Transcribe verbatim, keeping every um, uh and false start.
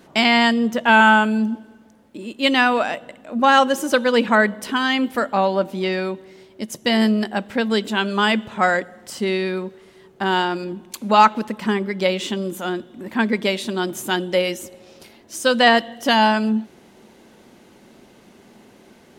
And, um, you know, while this is a really hard time for all of you, it's been a privilege on my part to um, walk with the congregations on the congregation on Sundays, so that um,